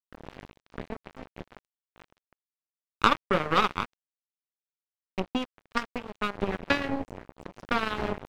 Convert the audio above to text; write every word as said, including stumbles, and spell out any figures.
After a rock, and keep tapping on your friends, subscribe,